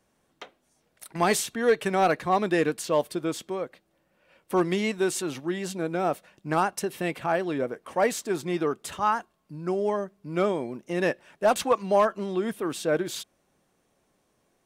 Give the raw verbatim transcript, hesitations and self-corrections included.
My spirit cannot accommodate itself to this book. For me, this is reason enough not to think highly of it. Christ is neither taught nor known in it. That's what Martin Luther said, who